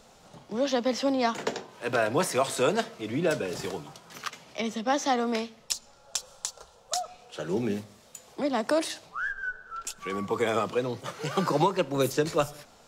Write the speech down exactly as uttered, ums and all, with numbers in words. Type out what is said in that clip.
Bonjour, je m'appelle Sonia. Eh ben, moi, c'est Orson, et lui, là, ben, c'est Romy. Et c'est pas Salomé. Salomé? Oui, la coach. Je savais même pas qu'elle avait un prénom. Et encore moins qu'elle pouvait être sympa.